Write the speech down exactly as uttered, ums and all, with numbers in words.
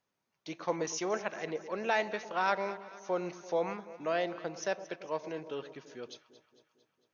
Die Kommission hat eine Online-Befragung von vom neuen Konzept Betroffenen durchgeführt.